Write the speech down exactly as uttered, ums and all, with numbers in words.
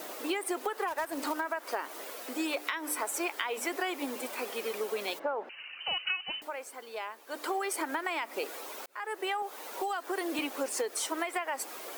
बियो जोबोद रागा जोंथावना बाथ्रा दि आं सासे आइजो ड्राइभिं दिथागिरि लुबैनायखौ फरायसालिया गोथौवै सानना नायाखै आरो बेयाव हौवा फोरोंगिरिफोरसो थिसननाय जागासिनो।